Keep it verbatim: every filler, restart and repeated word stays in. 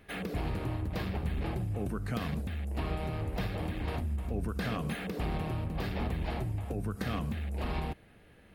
Overcome. Overcome. Overcome.